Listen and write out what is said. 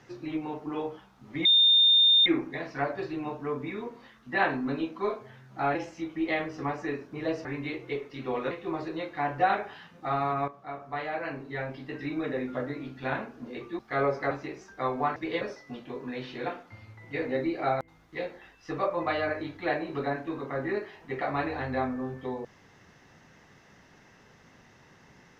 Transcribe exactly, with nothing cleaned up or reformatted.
seratus lima puluh view, ya, seratus lima puluh view dan mengikut uh, C P M semasa nilai ringgit lapan puluh dolar. Itu maksudnya kadar uh, uh, bayaran yang kita terima daripada iklan, iaitu kalau sekarang uh, satu P M untuk Malaysia lah. Ya, jadi uh, ya, sebab pembayaran iklan ni bergantung kepada dekat mana anda menonton.